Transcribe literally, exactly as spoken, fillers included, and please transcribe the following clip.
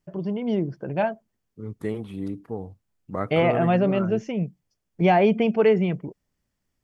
pros inimigos, tá ligado? Entendi, pô. É, é Bacana mais ou menos demais. assim. E aí tem, por exemplo,